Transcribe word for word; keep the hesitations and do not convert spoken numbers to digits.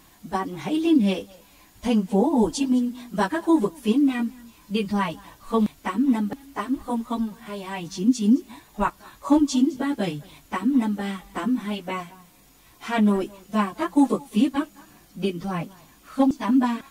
bạn hãy liên hệ thành phố Hồ Chí Minh và các khu vực phía Nam, điện thoại không tám năm tám không không hai hai chín chín hoặc không chín ba bảy tám năm ba tám hai ba. Hà Nội và các khu vực phía Bắc, điện thoại không tám ba